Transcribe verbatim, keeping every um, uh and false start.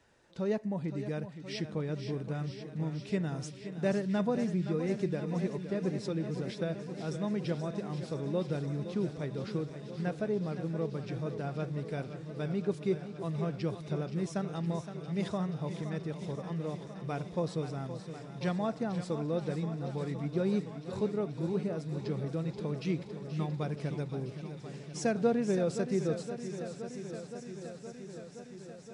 تا یک ماه دیگر شکایت بردن ممکن است. در نوار ویدیویی که در ماه اکتبر سال گذشته از نام جماعت انصارالله در یوتیوب پیدا شد، نفر مردم را به جهاد دعوت میکرد و میگفت که آنها جاه طلب نیستند، اما میخواهند حاکمیت قرآن را برپا سازند. جماعت انصارالله در این نوار ویدیویی خود را گروهی از مجاهدان تاجیک نامبر کرده بود. سردار ریاست داد